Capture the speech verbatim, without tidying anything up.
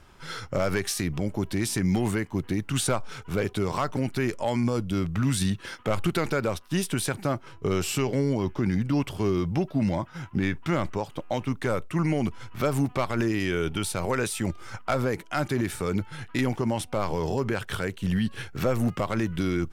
avec ses bons côtés, ses mauvais côtés. Tout ça va être raconté en mode bluesy par tout un tas d'artistes. Certains euh, seront euh, connus, d'autres euh, beaucoup moins, mais peu importe. En tout cas, tout le monde va vous parler euh, de sa relation avec un téléphone. Et on commence par euh, Robert Cray qui, lui, va vous parler de